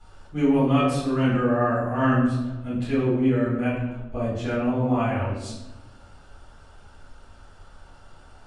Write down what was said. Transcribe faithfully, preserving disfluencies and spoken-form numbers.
We will not surrender our arms until we are met by General Miles.